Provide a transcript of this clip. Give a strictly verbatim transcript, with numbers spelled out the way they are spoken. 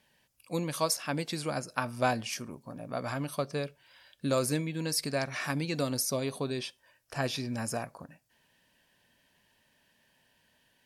اون میخواست همه چیز رو از اول شروع کنه و به همین خاطر لازم میدونست که در همه دانسته‌های خودش تجدید نظر کنه.